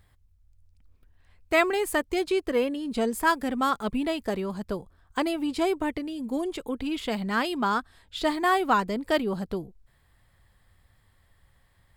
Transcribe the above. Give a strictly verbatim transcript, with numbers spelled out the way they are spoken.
તેમણે સત્યજીત રેની જલસાઘરમાં અભિનય કર્યો હતો અને વિજય ભટ્ટની ગૂંજ ઊઠી શહનાઈમાં શહનાઈવાદન કર્યું હતું.